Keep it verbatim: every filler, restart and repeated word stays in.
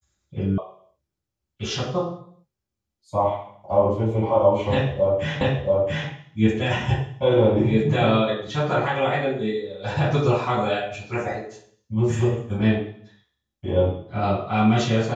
ال- الشطة. صح، او الفلفل الحار او الشطه. طيب. طيب. جبتها. حلوه دي. جبتها. اه الشطة الحاجة الوحيدة اللي هتفضل حارة، يعني مش هتروح في حتة. بالظبط. تمام. يلا. اه, آه ماشي.